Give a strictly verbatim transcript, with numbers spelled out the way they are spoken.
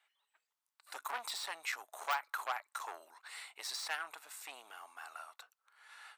The quintessential quack quack call is the sound of a female mallard.